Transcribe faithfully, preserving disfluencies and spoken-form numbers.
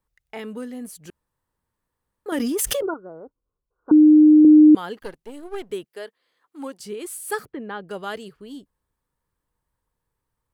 Ambulance driver मरीज के बगैर इस्तेमाल करते हुए देखकर मुझे सख्त नागवारी हुई।